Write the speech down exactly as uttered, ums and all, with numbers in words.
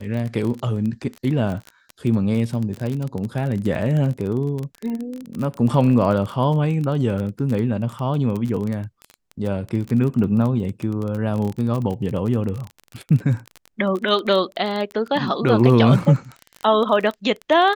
Thật ra kiểu ừ ý là khi mà nghe xong thì thấy nó cũng khá là dễ ha, kiểu Ừ. nó cũng không gọi là khó mấy, đó giờ cứ nghĩ là nó khó, nhưng mà ví dụ nha, giờ kêu cái nước đừng nấu vậy, kêu ra mua cái gói bột và đổ vô được không? Được được được, ê tôi có thử Được rồi cái luôn chỗ á. có ừ hồi đợt dịch á,